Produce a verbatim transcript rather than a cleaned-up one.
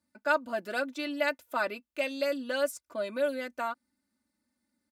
म्हाका भद्रक जिल्ल्यांत फारीक केल्लें लस खंय मेळूं येता?